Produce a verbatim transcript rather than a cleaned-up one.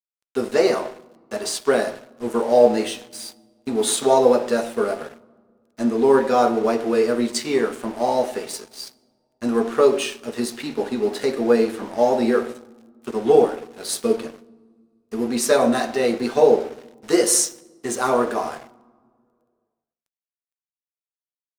the veil that is spread over all nations. He will swallow up death forever. And the Lord God will wipe away every tear from all faces. And the reproach of his people he will take away from all the earth, for the Lord has spoken. It will be said on that day, Behold, this is our God.